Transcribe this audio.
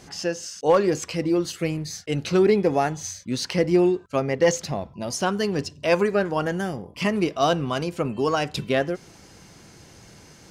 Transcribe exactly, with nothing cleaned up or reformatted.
access all your scheduled streams, including the ones you schedule from your desktop. Now something which everyone wanna know, can we earn money from Go Live Together?